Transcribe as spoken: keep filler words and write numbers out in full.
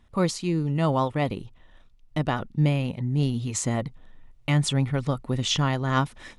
Course you know already. About May and me, he said, answering her look with a shy laugh.